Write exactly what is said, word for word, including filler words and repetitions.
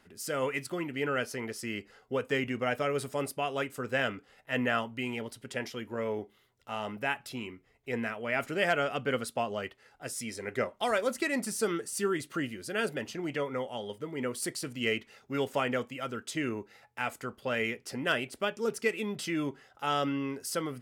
So it's going to be interesting to see what they do, but I thought it was a fun spotlight for them, and now being able to potentially grow um, that team in that way after they had a, a bit of a spotlight a season ago. All right, let's get into some series previews. And as mentioned, we don't know all of them. We know six of the eight. We will find out the other two after play tonight. But let's get into um, some of